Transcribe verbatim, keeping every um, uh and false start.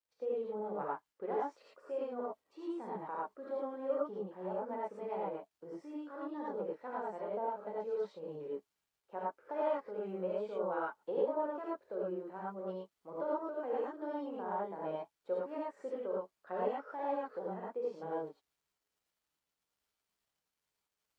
しているものはプラスチック製の小さなカップ状の容器に火薬が詰められ、薄い紙などで蓋がされた形をしている。キャップ火薬という名称は、英語のキャップという単語にもともと火薬の意味があるため、直訳すると火薬火薬となってしまう。